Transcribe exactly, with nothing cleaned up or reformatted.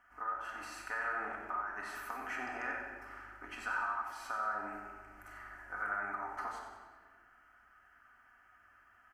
We're actually scaling it by this function here, which is a half sine of an angle plus